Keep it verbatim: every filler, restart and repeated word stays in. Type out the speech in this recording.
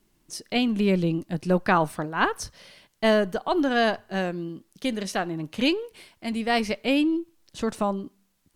Eén leerling het lokaal verlaat. Uh, de andere um, kinderen staan in een kring en die wijzen één soort van